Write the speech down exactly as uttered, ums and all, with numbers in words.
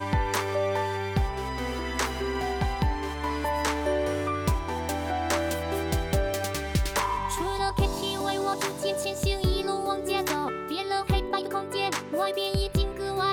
除了天气为我出钱前行，一路往前走，变了黑白的空间，外边已经格外